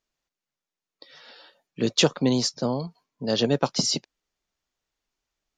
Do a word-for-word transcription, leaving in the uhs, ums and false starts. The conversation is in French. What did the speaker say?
Le Turkménistan n'a jamais participé.